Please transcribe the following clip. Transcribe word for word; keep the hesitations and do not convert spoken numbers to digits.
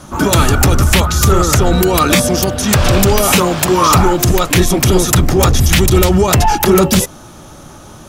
Bah, y'a pas de vaccin sans moi, les sont gentils pour moi. Sans bois, je m'emboîte les ambiances de boîte. Tu veux de la watt, de la douce.